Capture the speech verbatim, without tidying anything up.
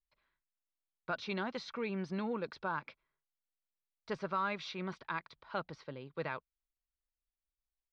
But she neither screams nor looks back. To survive, she must act purposefully, without